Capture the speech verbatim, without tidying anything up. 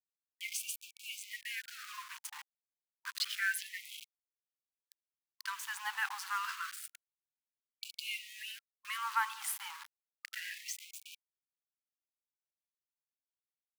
Existují z nebe jako hloubice a přichází na něj. Potom se z nebe ozval hlas. Toto je můj milovaný syn, kterého jsem zdědil.